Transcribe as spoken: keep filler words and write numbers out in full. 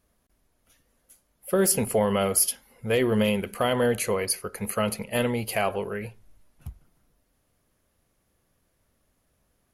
First and foremost, they remained the primary choice for confronting enemy cavalry.